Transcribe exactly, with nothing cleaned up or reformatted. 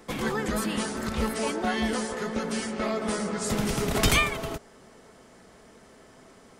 Blue team is in the lead.